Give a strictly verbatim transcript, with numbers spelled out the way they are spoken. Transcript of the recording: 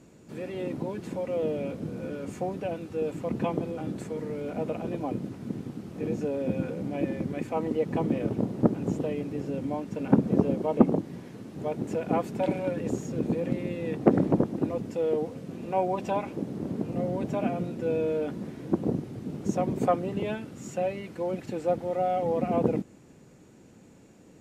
Very good for uh, uh, food and uh, for camel and for uh, other animal. There is uh, my my family come here and stay in this uh, mountain and this uh, valley. But uh, after it's very not uh, no water, no water, and uh, some familiar say going to Zagora or other